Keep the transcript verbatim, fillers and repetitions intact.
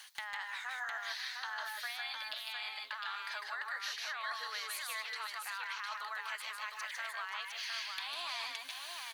uh, her uh, friend and um, co-worker Cheryl, who is here to talk about how the work has impacted her life. And